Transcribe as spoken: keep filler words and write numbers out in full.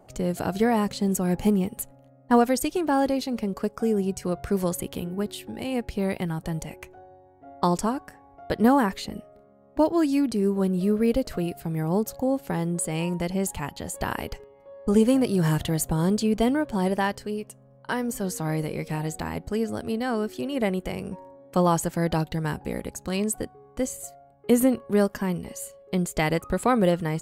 of your actions or opinions. However, seeking validation can quickly lead to approval seeking, which may appear inauthentic. All talk, but no action. What will you do when you read a tweet from your old school friend saying that his cat just died? Believing that you have to respond, you then reply to that tweet, "I'm so sorry that your cat has died. Please let me know if you need anything." Philosopher Doctor Matt Beard explains that this isn't real kindness. Instead, it's performative niceness